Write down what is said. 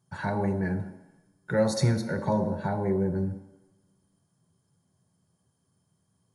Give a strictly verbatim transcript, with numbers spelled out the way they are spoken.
Highwaymen. Girls' teams are called highwaywomen.